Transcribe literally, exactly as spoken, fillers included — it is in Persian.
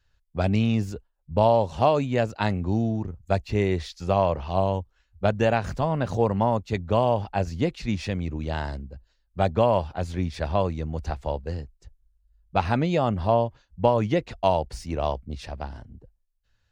و نیز باغ‌هایی از انگور و کشتزارها و درختان خرما که گاه از یک ریشه می‌رویند و گاه از ریشه‌های متفاوت و همه آنها با یک آب سیراب می‌شوند.